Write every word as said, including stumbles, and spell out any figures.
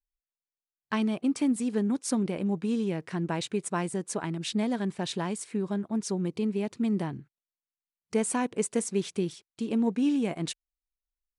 Eine intensive Nutzung der Immobilie kann beispielsweise zu einem schnelleren Verschleiß führen und somit den Wert mindern. Deshalb ist es wichtig, die Immobilie entsprechend